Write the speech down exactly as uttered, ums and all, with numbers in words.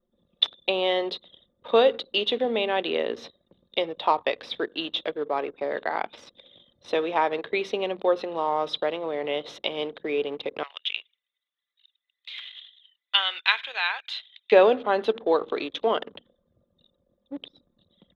and put each of your main ideas in the topics for each of your body paragraphs. So we have increasing and enforcing laws, spreading awareness, and creating technology. Um, after that, go and find support for each one. Oops.